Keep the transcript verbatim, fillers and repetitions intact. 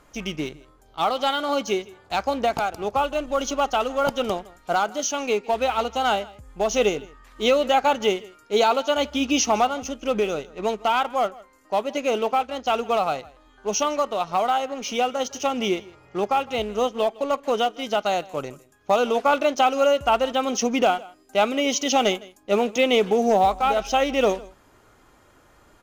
চিঠিতে আরও জানানো হয়েছে, এখন দেখার লোকাল ট্রেন পরিষেবা চালু করার জন্য রাজ্যের সঙ্গে কবে আলোচনায় বসে রেল। এও দেখার যে এই আলোচনায় কি কি সমাধান সূত্র বেরোয় এবং তারপর কবে থেকে লোকাল ট্রেন চালু করা হয়। প্রসঙ্গত, হাওড়া এবং শিয়ালদা স্টেশন দিয়ে লোকাল ট্রেন রোজ লক্ষ লক্ষ যাত্রী যাতায়াত করেন। ফলে লোকাল ট্রেন চালু হলে তাদের যেমন সুবিধা, তেমনি স্টেশনে এবং ট্রেনে বহু হকার ব্যবসায়ীদেরও